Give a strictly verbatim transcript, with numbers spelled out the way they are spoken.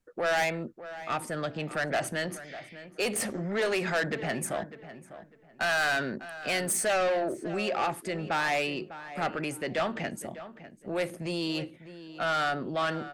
where I'm often looking for investments, it's really hard to pencil. Um, and so we often buy properties that don't pencil with the um, long,